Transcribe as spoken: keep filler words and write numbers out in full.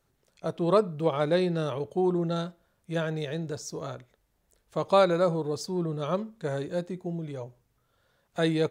أترد علينا عقولنا؟ يعني عند السؤال. فقال له الرسول: نعم، كهيئتكم اليوم، أي